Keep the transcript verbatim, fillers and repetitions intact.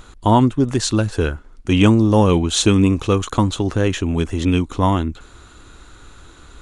Armed with this letter, the young lawyer was soon in close consultation with his new client.